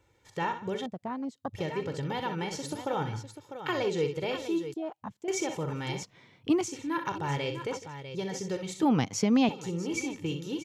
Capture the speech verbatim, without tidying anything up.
Αυτά μπορείς να τα κάνεις οποιαδήποτε μέρα μέσα στο χρόνο. Αλλά η ζωή τρέχει και αυτές οι αφορμές είναι συχνά απαραίτητες για να συντονιστούμε σε μια κοινή συνθήκη